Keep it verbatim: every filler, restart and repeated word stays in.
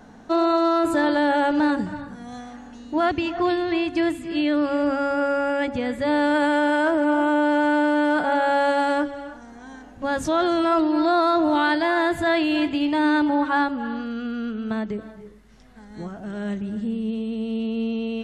سلامة وبكل جزء جزاء وصلى الله على سيدنا محمد وآله